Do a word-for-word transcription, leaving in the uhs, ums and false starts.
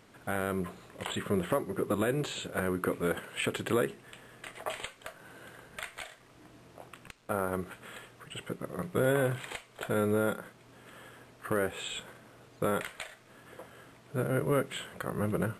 Um, obviously from the front we've got the lens, uh, we've got the shutter delay. Um, we'll just put that up there, turn that, press that. Is that how it works? Can't remember now.